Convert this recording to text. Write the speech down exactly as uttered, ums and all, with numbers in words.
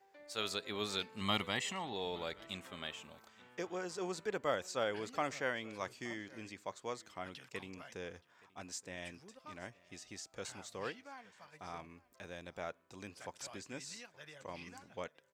So was it, it was it motivational or like informational? It was it was a bit of both. So it was kind of sharing like who Lindsay Fox was, kind of getting to understand, you know, his his personal story, um, and then about the Lindsay Fox business, from what